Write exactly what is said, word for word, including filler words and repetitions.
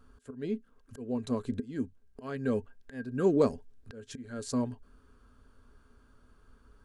For me, the one talking to you, I know and know well that she has some